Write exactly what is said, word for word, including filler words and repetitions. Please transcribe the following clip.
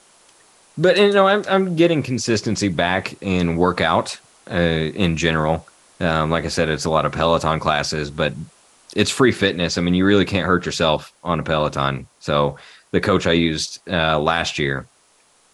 But you know, I'm I'm getting consistency back in workout uh, in general. Um, like I said, it's a lot of Peloton classes, but it's free fitness. I mean, you really can't hurt yourself on a Peloton. So the coach I used uh, last year,